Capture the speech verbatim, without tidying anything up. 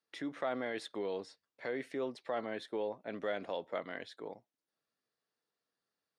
two primary schools, Perryfields Primary School and Brand Hall Primary School.